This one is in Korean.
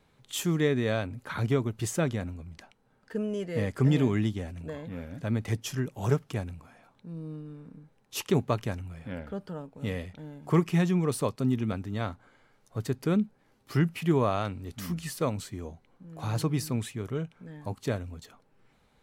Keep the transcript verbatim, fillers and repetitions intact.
대출에 대한 가격을 비싸게 하는 겁니다. 금리를. 네, 금리를 네. 올리게 하는 네. 거. 네. 그다음에 대출을 어렵게 하는 거예요. 음. 쉽게 못 받게 하는 거예요. 네. 그렇더라고요. 예. 네. 그렇게 해줌으로써 어떤 일을 만드냐. 어쨌든 불필요한 투기성 수요, 음. 과소비성 수요를 네. 억제하는 거죠.